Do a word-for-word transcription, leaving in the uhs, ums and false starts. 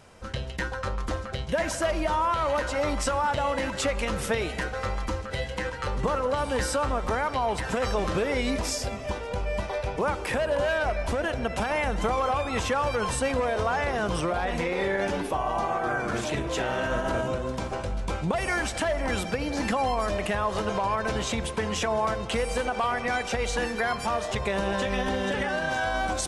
They say you are what you eat, so I don't eat chicken feet. But I love me some of Grandma's pickled beets. Well, cut it up, put it in the pan, throw it over your shoulder and see where it lands right here in Farmer's Kitchen. Maters, taters, beans and corn, the cows in the barn and the sheep's been shorn, kids in the barnyard chasing Grandpa's chicken. Chicken, chicken.